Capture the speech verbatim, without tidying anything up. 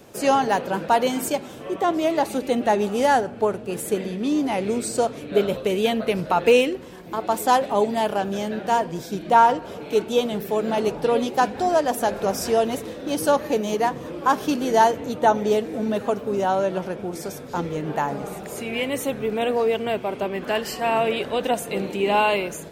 La transparencia y también la sustentabilidad, porque se elimina el uso del expediente en papel a pasar a una herramienta digital que tiene en forma electrónica todas las actuaciones y eso genera agilidad y también un mejor cuidado de los recursos ambientales. Si bien es el primer gobierno departamental, ya hay otras entidades